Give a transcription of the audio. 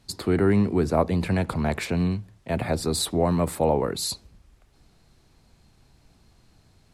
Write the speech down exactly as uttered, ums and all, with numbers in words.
twittering without internet connection and has a swarm of followers.